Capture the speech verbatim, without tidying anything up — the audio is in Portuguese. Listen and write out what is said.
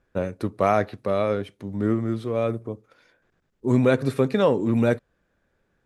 né? Tupac, pá, tipo, meio, meio zoado, pô. O moleque do funk não. O moleque